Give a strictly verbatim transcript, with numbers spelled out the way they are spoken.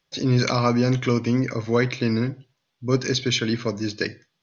In his Arabian clothing of white linen, bought especially for this day.